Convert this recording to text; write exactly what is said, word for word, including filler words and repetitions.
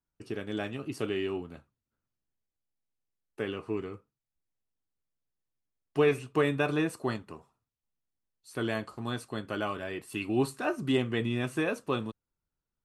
que era en el año y solo he ido una. Te lo juro. Pues pueden darle descuento. Se le dan como descuento a la hora de ir. Si gustas, bienvenida seas, podemos.